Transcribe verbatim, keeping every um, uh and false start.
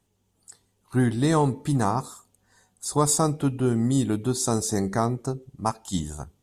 Rue Léon Pinart, soixante-deux mille deux cent cinquante Marquise